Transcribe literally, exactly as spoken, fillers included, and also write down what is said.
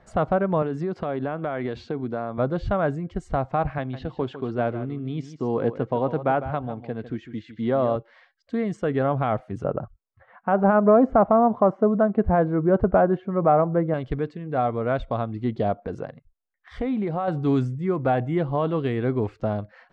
سفر مالزی و تایلند برگشته بودم و داشتم از این که سفر همیشه خوشگذرونی نیست و اتفاقات بد هم ممکنه توش پیش بیاد توی اینستاگرام حرف می‌زدم. از همراهی سفرم هم خواسته بودم که تجربیات بعدشون رو برام بگن که بتونیم درباره‌اش با هم دیگه گپ بزنیم. خیلی ها از دزدی و بدی حال و غیره گفتن،